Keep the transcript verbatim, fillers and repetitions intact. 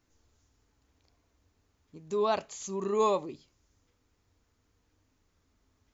эдуард суровый